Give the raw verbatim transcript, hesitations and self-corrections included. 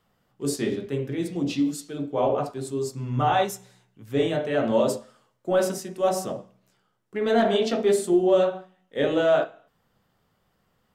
Ou seja, tem três motivos pelo qual as pessoas mais vêm até a nós com essa situação. Primeiramente, a pessoa ela